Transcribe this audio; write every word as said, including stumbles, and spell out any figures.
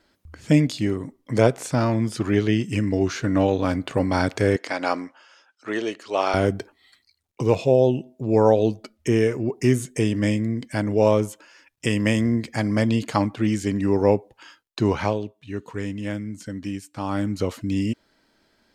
Thank you. That sounds really emotional and traumatic, and I'm really glad the whole world i- is aiming and was aiming, and many countries in Europe to help Ukrainians in these times of need.